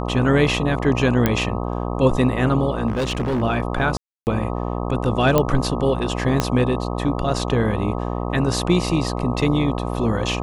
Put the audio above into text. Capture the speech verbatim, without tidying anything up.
Generation after generation, both in animal and vegetable life, passes away, but the vital principle is transmitted to posterity, and the species continue to flourish.